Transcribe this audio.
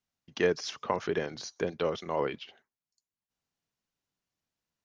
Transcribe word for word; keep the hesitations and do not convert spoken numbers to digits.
begets confidence than does knowledge.